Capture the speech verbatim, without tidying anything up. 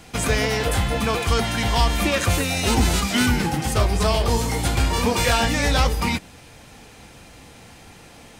Vous êtes notre plus grande fierté. Nous sommes en route pour gagner l'Afrique.